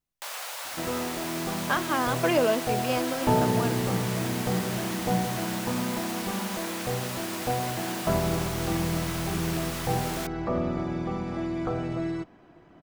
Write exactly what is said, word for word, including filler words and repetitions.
Ajá, pero yo lo estoy viendo y está muerto.